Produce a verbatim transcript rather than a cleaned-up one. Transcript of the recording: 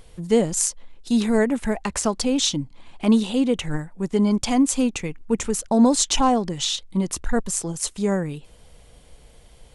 This he heard of her exaltation, and he hated her with an intense hatred which was almost childish in its purposeless fury.